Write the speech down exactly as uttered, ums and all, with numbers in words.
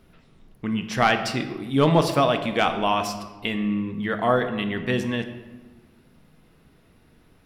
when you tried to, you almost felt like you got lost in your art and in your business?